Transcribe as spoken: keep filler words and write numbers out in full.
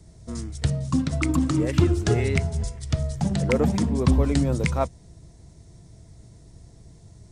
Mm. Yeah, she's there. A lot of people were calling me on the car.